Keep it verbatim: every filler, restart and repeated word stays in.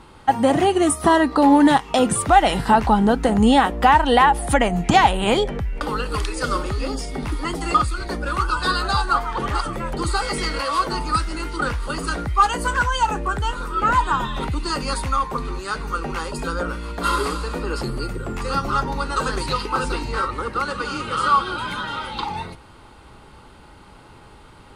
de regresar con una expareja cuando tenía a Carla frente a él. ¿Hablar con Cristian Domínguez? La entrego, solo te pregunto, Carla, no, no, no, tú sabes el rebote que va a tener tu respuesta. Por eso no voy a responder nada. Tú te darías una oportunidad con alguna extra, ¿verdad? Pregúntame, pero sin micro. Tengan una muy buena relación, no me pellizques, no le pellizques, no.